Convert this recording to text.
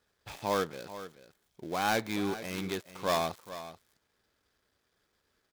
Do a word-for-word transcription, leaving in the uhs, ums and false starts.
Harvest Wagyu Angus Cross